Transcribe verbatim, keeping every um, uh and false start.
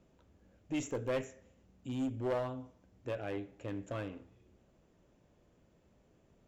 This is the best Yi Bua that I can find.